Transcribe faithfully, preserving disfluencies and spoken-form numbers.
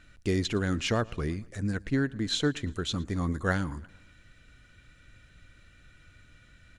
gazed around sharply, and then appeared to be searching for something on the ground.